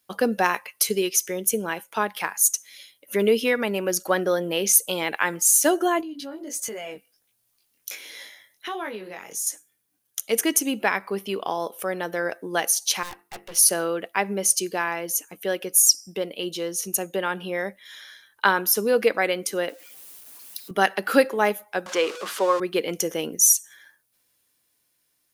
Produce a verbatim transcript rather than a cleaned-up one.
Welcome back to the Experiencing Life podcast. If you're new here, my name is Gwendolyn Nace, and I'm so glad you joined us today. How are you guys? It's good to be back with you all for another Let's Chat episode. I've missed you guys. I feel like it's been ages since I've been on here, um, so we'll get right into it. But a quick life update before we get into things.